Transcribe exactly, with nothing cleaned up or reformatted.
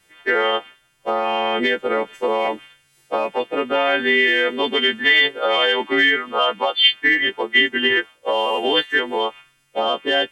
метров пострадали много людей, эвакуировано двадцать четыре, погибли восемь, пять